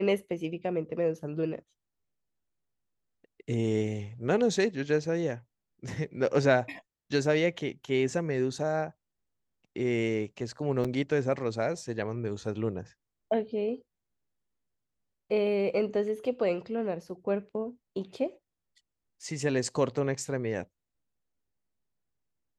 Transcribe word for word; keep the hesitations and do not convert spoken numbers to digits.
específicamente Medusas Lunas? Eh, no, no sé, yo ya sabía. No, o sea, yo sabía que, que esa medusa, eh, que es como un honguito de esas rosadas, se llaman medusas lunas. Ok. Eh, entonces que pueden clonar su cuerpo y qué? Si se les corta una extremidad.